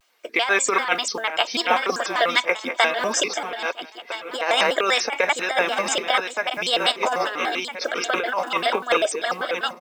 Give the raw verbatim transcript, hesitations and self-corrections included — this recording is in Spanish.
Cada vez es una cajita, vamos a una cajita, ¿no? Y adentro de esa cajita viene con un